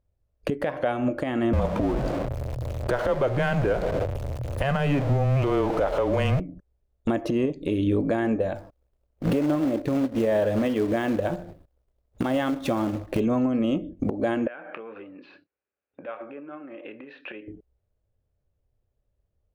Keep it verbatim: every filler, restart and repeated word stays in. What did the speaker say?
ki kaka mukene mapol. Kaka Baganda en aye dwong loyo kaka weng ma tye i Uganda. Ginong i tung dyere me Uganda ma yam con kilwongo ni Buganda Province, dok ginong i district